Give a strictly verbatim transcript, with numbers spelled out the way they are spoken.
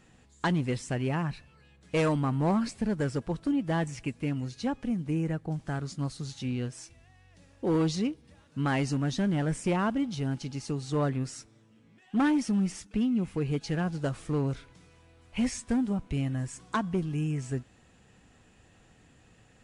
Aniversariar é uma mostra das oportunidades que temos de aprender a contar os nossos dias. Hoje, mais uma janela se abre diante de seus olhos. Mais um espinho foi retirado da flor, restando apenas a beleza